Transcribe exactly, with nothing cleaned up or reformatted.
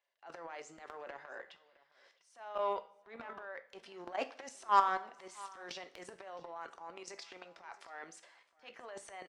otherwise never would have heard. So remember, if you like this song, this version is available on all music streaming platforms. Take a listen.